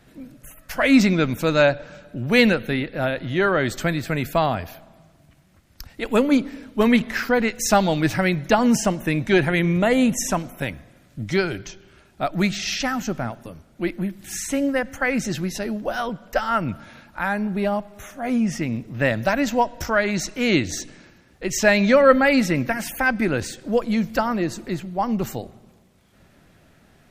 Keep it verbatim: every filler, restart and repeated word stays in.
praising them for their win at the uh, Euros twenty twenty-five. Yet when we, when we credit someone with having done something good, having made something good, uh, we shout about them. We, we sing their praises. We say, well done. And we are praising them. That is what praise is. It's saying, you're amazing. That's fabulous. What you've done is, is wonderful.